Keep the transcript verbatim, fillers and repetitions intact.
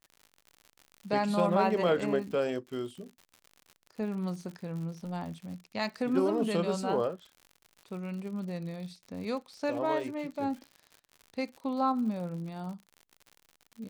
Ben Peki sen hangi normalde e, mercimekten yapıyorsun? kırmızı kırmızı mercimek. Yani Bir de kırmızı onun mı deniyor sarısı ona? var. Turuncu mu deniyor işte. Yok, sarı Ama iki mercimeği ben tip. pek kullanmıyorum ya.